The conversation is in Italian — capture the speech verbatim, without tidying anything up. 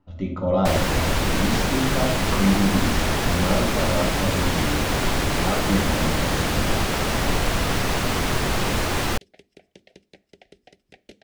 Particolare caratteristica condivisa un'altra razza di